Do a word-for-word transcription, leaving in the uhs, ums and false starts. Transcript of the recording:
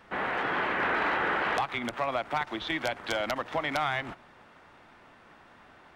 Blocking in the front of that pack, we see that uh, number twenty-nine.